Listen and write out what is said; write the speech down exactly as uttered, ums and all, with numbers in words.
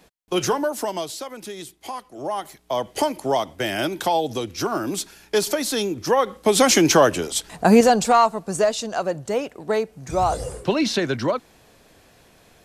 The drummer from a seventies punk rock, uh, punk rock band called The Germs is facing drug possession charges. Now he's on trial for possession of a date rape drug. Police say the drug